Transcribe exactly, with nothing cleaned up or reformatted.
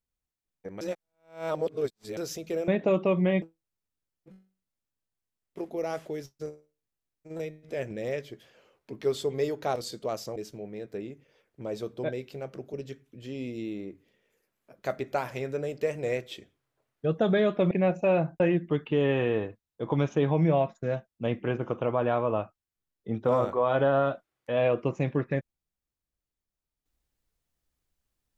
Mas é a Moto duzentos, assim, querendo Então, eu tô meio. procurar coisa na internet, porque eu sou meio cara situação nesse momento aí, mas eu tô é, meio que na procura de, de captar renda na internet. Eu também, eu também nessa aí, porque eu comecei home office, né? Na empresa que eu trabalhava lá. Então Ah, agora é, eu tô cem por cento